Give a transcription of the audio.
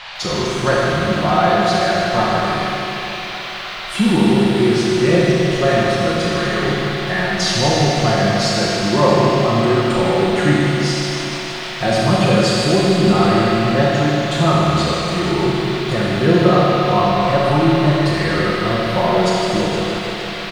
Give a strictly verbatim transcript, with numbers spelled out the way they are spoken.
so threaten lives and property. Fuel is dead plant material and small plants that grow under tall trees. As much as forty-nine metric tons of fuel can build up on every hectare of forest floor.